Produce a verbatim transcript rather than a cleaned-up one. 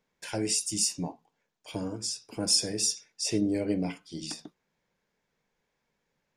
Travestissement. Prince, princesse, seigneur et marquise.